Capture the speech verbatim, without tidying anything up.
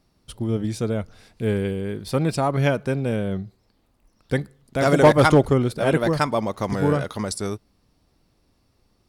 skulle ud og vise sig der. Øh, sådan en etape her, den, øh, den der, der vil det godt være stor kørelyst. Der vil det være kamp om at komme, at komme afsted.